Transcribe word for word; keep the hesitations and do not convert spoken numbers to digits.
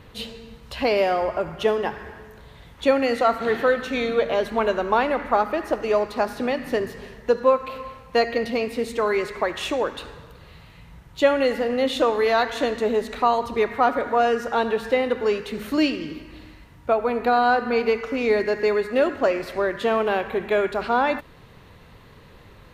tale of Jonah. Jonah is often referred to as one of the minor prophets of the Old Testament, since the book that contains his story is quite short. Jonah's initial reaction to his call to be a prophet was, understandably, to flee. But when God made it clear that there was no place where Jonah could go to hide,